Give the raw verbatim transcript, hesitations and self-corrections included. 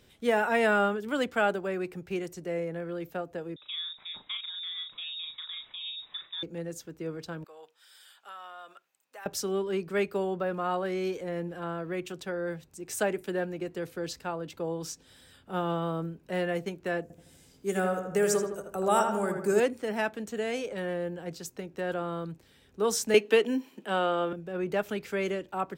Yeah, I um, was really proud of the way we competed today, and I really felt that we eight minutes with the overtime goal. Um, absolutely great goal by Molly and uh, Rachel Turr. Excited for them to get their first college goals. Um, and I think that, you know, there's a, a lot more good that happened today, and I just think that um, a little snake bitten, um, but we definitely created opportunities.